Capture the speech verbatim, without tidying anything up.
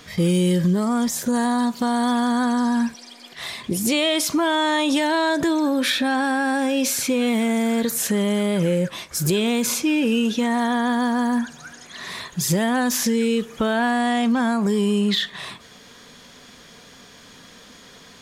И вновь слова. Здесь моя душа и сердце, здесь и я. Засыпай, малыш.